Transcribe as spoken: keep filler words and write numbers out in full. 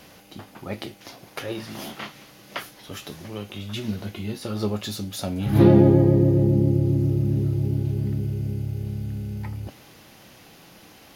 Wicked, crazy. Coś to w ogóle jakieś dziwne takie jest, ale zobaczcie sobie sami.